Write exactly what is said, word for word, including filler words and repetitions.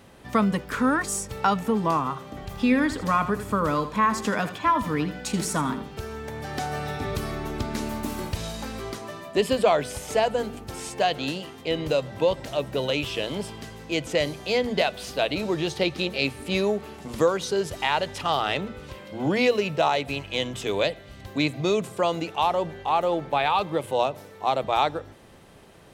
From the Curse of the Law, here's Robert Furrow, pastor of Calvary, Tucson. This is our seventh study in the book of Galatians. It's an in-depth study. We're just taking a few verses at a time, really diving into it. We've moved from the auto, autobiographical, autobiogra-